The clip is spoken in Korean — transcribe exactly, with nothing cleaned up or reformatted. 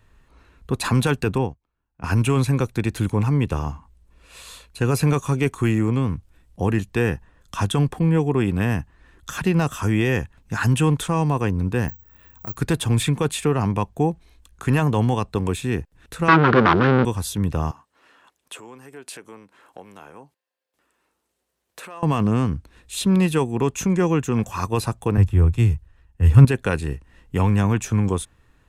또 잠잘 때도 안 좋은 생각들이 들곤 합니다. 제가 생각하기에 그 이유는 어릴 때 가정폭력으로 인해 칼이나 가위에 안 좋은 트라우마가 있는데 그때 정신과 치료를 안 받고 그냥 넘어갔던 것이 트라우마로 남아있는 것 같습니다. 좋은 해결책은 없나요? 트라우마는 심리적으로 충격을 준 과거 사건의 기억이 현재까지 영향을 주는 것